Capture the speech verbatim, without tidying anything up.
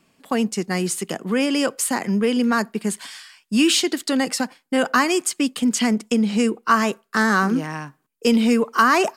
pointed and I used to get really upset and really mad because you should have done X, Y. No, I need to be content in who I am, yeah. in who I